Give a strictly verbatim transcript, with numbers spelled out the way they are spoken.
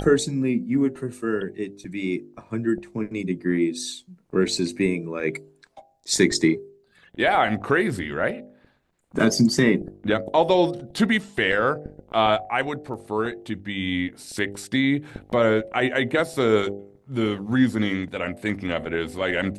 personally, you would prefer it to be one hundred twenty degrees versus being like sixty. Yeah, I'm crazy, right? That's insane. Yeah. Although, to be fair, uh, I would prefer it to be sixty, but I, I guess the the reasoning that I'm thinking of it is like I'm